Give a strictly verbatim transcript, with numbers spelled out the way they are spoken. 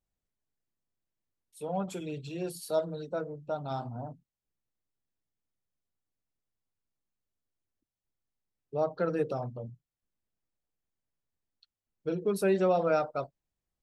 सोच लीजिए, सब मिलता जुलता नाम है। लॉक कर देता हूँ तो। बिल्कुल सही जवाब है आपका।